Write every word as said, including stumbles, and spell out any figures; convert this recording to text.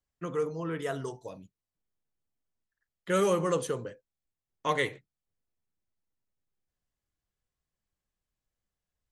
no creo que me volvería loco a mí. Creo que voy por la opción B. Ok.